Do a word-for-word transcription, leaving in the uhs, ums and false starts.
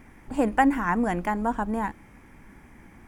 เห็นปัญหาเหมือนกันป่ะครับเนี่ย